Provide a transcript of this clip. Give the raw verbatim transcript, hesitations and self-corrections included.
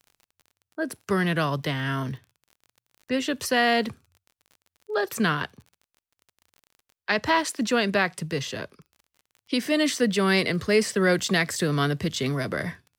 Let's burn it all down. Bishop said, let's not. I passed the joint back to Bishop. He finished the joint and placed the roach next to him on the pitching rubber.